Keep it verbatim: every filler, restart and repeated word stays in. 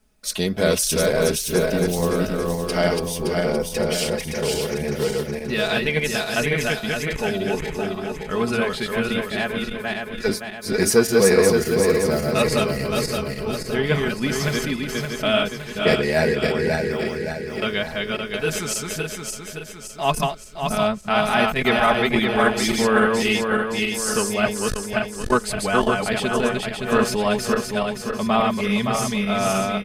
Game Pass just adds fifty more titles with uh, touch control and Android. Yeah, I think it's I think it's fifty. I think it's total. Or was it actually fifty? It says play over. That's not. That's not. There you go. At least fifty. Uh, yeah, they added. They added. Okay, I got. Okay. This is this is this is awesome. Awesome. I think it probably works for a select. Works well. I should say for a select amount of games.